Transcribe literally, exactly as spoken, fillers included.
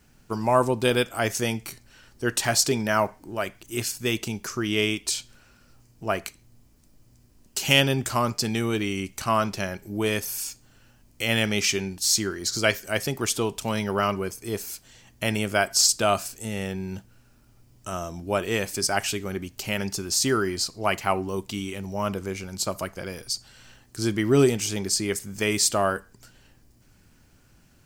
or Marvel did it. I think they're testing now, like, if they can create, like, canon continuity content with animation series. Because I, th- I think we're still toying around with if any of that stuff in um, What If is actually going to be canon to the series, like how Loki and WandaVision and stuff like that is. Because it'd be really interesting to see if they start